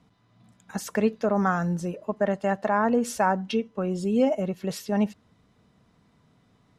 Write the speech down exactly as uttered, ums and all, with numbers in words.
Ha scritto romanzi, opere teatrali, saggi, poesie e riflessioni filosofiche.